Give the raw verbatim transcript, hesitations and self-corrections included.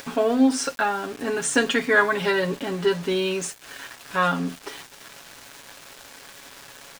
holes um, in the center here. I went ahead and, and did these. Um,